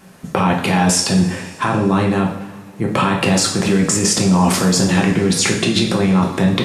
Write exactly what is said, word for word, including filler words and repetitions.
podcast and how to line up your podcast with your existing offers and how to do it strategically and authentically.